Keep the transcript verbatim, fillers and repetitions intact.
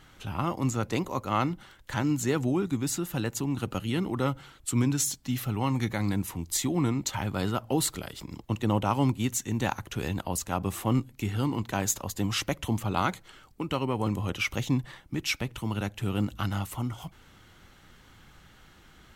Klar, unser Denkorgan kann sehr wohl gewisse Verletzungen reparieren oder zumindest die verloren gegangenen Funktionen teilweise ausgleichen. Und genau darum geht's in der aktuellen Ausgabe von Gehirn und Geist aus dem Spektrum Verlag. Und darüber wollen wir heute sprechen mit Spektrum-Redakteurin Anna von Hopp.